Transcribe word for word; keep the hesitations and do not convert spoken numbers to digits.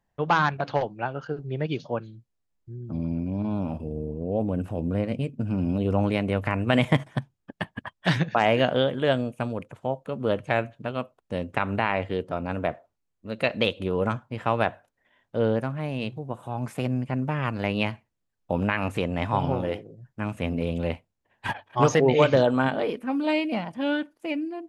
อนุบาลประถมแล้วก็คือมีไม่กี่คนอืมอ๋อโอ้โหเหมือนผมเลยนะเอ๊ะอื้อหืออยู่โรงเรียนเดียวกันปะเนี่ยไปก็เออเรื่องสมุดพกก็เบื่อกันแล้วก็แต่จำได้คือตอนนั้นแบบแล้วก็เด็กอยู่เนาะที่เขาแบบเออต้องให้ผู้ปกครองเซ็นกันบ้านอะไรเงี้ยผมนั่งเซ็นในห้โอ้โหองเลยนั่งเซ็นเองเลย อ๋อแล้วครูก็เซ็นเองเดินมาเอ้ยทำอะไรเนี่ยเธอเซ็นนั่น